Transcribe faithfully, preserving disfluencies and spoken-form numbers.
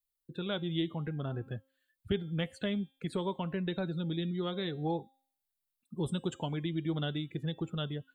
चल रहा है, अभी यही कंटेंट बना लेते हैं। फिर नेक्स्ट टाइम किसी और का कंटेंट देखा जिसमें मिलियन व्यू आ गए, वो उसने कुछ कॉमेडी वीडियो बना दी, किसी ने कुछ बना दिया,